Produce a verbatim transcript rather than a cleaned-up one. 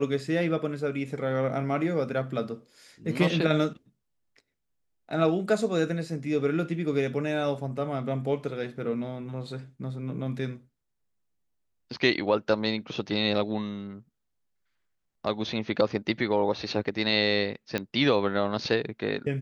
lo que sea y va a ponerse a abrir y cerrar armario y va a tirar platos. Es que No en sé. plan, no- en algún caso podría tener sentido, pero es lo típico que le ponen a los fantasmas, en plan poltergeist, pero no, no lo sé, no sé, no, no entiendo. Es que igual también incluso tiene algún, algún significado científico o algo así, ¿sabes? Que tiene sentido, pero no sé, que